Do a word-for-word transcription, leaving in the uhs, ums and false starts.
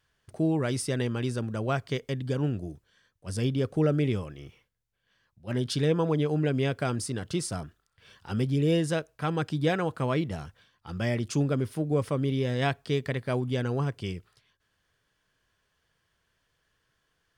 Mkuu rais anayemaliza muda wake Edgar Lungu kwa zaidi ya kula milioni. Bwana Hichilema mwenye umri wa miaka hamsini na tisa amejieleza kama kijana wa kawaida ambaye alichunga mifugo wa familia yake katika ujana wake